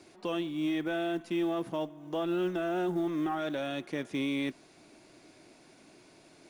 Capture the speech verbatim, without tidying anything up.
الطيبات وفضلناهم على كثير